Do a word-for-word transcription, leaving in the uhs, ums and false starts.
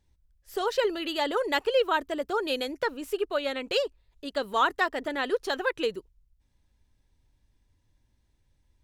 Social మీడియాలో నకిలీ వార్తలతో నేనెంత విసిగిపోయానంటే, ఇక వార్తా కథనాలు చదవట్లేదు.